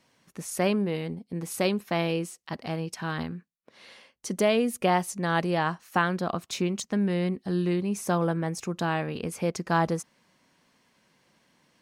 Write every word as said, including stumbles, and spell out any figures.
of the same moon in the same phase at any time. Today's guest, Nadia, founder of Tune to the Moon, a lunisolar menstrual diary, is here to guide us.